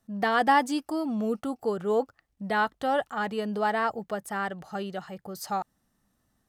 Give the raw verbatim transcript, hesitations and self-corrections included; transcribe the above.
दादाजीको मुटुको रोग डाक्टर आर्यनद्वारा उपचार भइरहेको छ।